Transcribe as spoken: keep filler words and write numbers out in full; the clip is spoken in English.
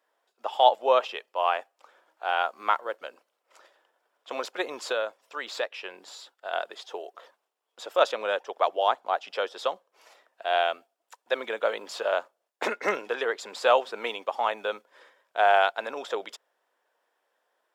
The Heart of Worship by uh, Matt Redman. So I'm going to split it into three sections, uh, this talk. So firstly I'm going to talk about why I actually chose the song. Um, then we're going to go into the lyrics themselves, the meaning behind them, uh, and then also we'll be